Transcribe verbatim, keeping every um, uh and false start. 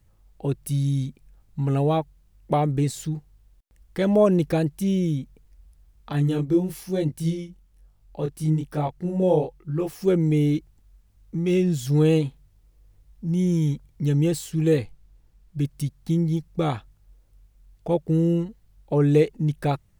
oti malawak pam besu kemon nikanti anyambeun fuenti oti nikakun mo lofuem me menzueng ni nyamie sule betikingi kpa kokun ole nikak